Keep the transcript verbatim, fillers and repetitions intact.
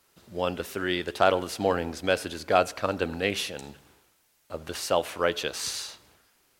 one to three. The title of this morning's message is God's Condemnation of the Self-Righteous.